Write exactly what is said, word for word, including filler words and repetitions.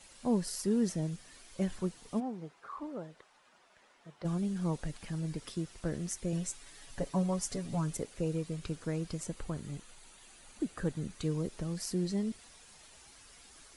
Oh, Susan, if we only could. A dawning hope had come into Keith Burton's face, but almost at once it faded into gray disappointment. We couldn't do it, though, Susan.